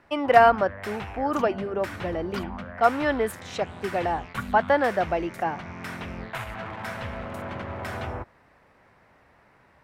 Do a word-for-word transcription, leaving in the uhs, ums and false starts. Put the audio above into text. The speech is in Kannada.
ಕೇಂದ್ರ ಮತ್ತು ಪೂರ್ವ ಯುರೋಪ್ಗಳಲ್ಲಿ ಕಮ್ಯುನಿಸ್ಟ್ ಶಕ್ತಿಗಳ ಪತನದ ಬಳಿಕ